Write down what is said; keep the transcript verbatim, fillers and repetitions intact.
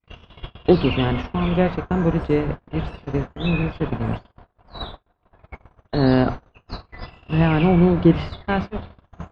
olur yani. Şu an gerçekten böyle C bir seviyesinde İngilizce biliyoruz. Ee, yani onu geliştirirse